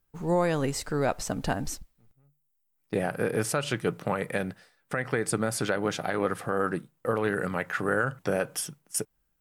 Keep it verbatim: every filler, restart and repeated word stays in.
royally screw up sometimes. Yeah, it's such a good point. And frankly, it's a message I wish I would have heard earlier in my career, that